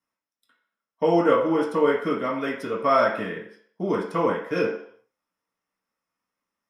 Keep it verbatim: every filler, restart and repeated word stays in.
Hold up. Who is Toy Cook? I'm late to the podcast. Who is Toy Cook?